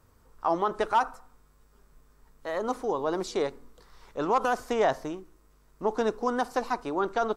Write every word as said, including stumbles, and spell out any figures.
أو منطقة نفوذ، ولا مش هيك؟ الوضع السياسي ممكن يكون نفس الحكي، وإن كانوا